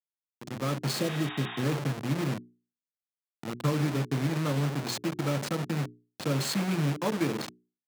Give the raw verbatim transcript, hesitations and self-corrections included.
about the subject of growth and beauty. I told you that the reason I wanted to speak about something so seemingly obvious